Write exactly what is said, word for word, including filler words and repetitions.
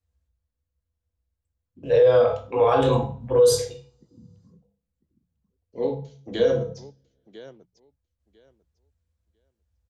اللي هي معلم بروسلي. اوه جامد.